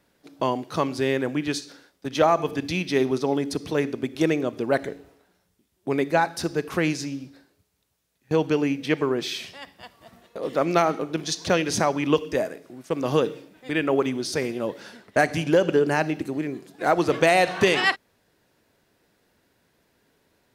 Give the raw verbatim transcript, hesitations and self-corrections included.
um, comes in, and we just, the job of the D J was only to play the beginning of the record. When they got to the crazy hillbilly gibberish, I'm not, I'm just telling you this how we looked at it, from the hood. We didn't know what he was saying, you know, back to Lebanon, I need to go, we didn't, that was a bad thing.